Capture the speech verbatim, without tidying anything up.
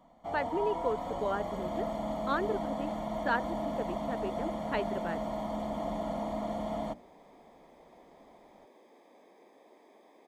Padmini course coordinator, Andhra Pradesh సార్వత్రిక విద్యాపీఠం, హైదరాబాద్.